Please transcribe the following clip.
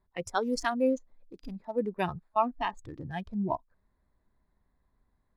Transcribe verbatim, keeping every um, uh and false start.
I tell you, Saunders, it can cover the ground far faster than I can walk."